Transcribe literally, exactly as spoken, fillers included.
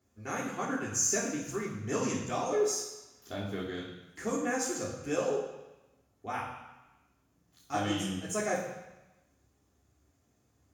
nine hundred seventy-three million dollars? Doesn't feel good. Codemasters a bill? Wow. I, I mean, it's, it's like I...